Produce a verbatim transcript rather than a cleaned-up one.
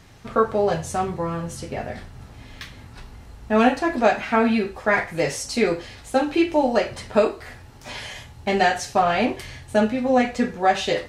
purple and some bronze together. Now I want to talk about how you crack this too. Some people like to poke, and that's fine. Some people like to brush it